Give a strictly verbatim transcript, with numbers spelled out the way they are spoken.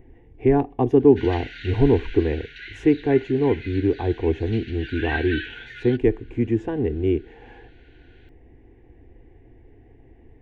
ヘアアブザドッグは日本を含め世界中のビール愛好者に人気があり、せんきゅうひゃくきゅうじゅうさんねんに